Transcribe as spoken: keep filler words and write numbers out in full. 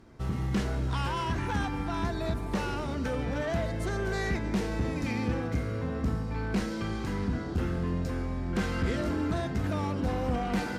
I have finally found a way to live in the color of